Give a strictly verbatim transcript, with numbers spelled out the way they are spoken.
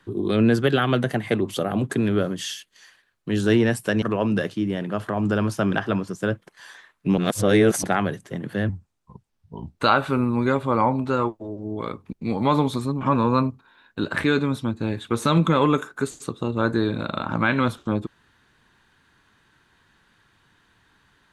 بالنسبة لي العمل ده كان حلو بصراحة. ممكن يبقى مش مش زي ناس تانية. جعفر العمدة أكيد يعني، جعفر العمدة ده مثلا من أحلى مسلسلات المصرية اللي اتعملت يعني، فاهم. انت عارف ان جعفر العمدة ومعظم مسلسلات محمد رمضان الأخيرة دي ما سمعتهاش، بس أنا ممكن أقول لك القصة بتاعته عادي مع إني ما سمعتوش.